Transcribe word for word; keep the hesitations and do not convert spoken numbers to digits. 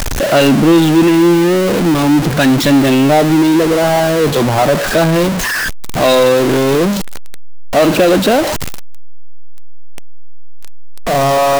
Elbrus भी नहीं है, माउंट कंचनजंगा भी नहीं लग रहा है, तो भारत का है। और और क्या बचा?